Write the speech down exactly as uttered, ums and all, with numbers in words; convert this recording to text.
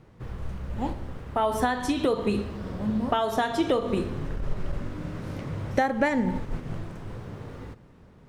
पावसाची टोपी. पावसाची टोपी. टर्बन.